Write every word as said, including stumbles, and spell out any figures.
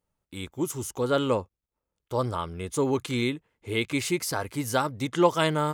एकूच हुस्को जाल्लो, तो नामनेचो वकील हे केशीक सारकी जाप दितलो काय ना?